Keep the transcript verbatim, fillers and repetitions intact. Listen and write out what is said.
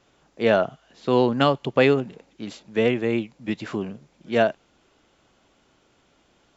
Yeah. So now Toa Payoh is very very beautiful. Yeah.